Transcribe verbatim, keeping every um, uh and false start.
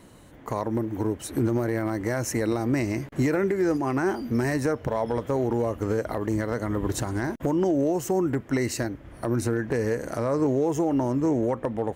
Carbon groups இந்த மாதிரியான case எல்லாமே இரண்டு விதமான மேஜர் ப்ராப்ளத்தை உருவாக்குது அப்படிங்கிறத கண்டுபிடிச்சாங்க. ஒன்று ஓசோன் டிப்ளேஷன் அப்படின்னு சொல்லிட்டு, அதாவது ஓசோனை வந்து ஓட்ட போட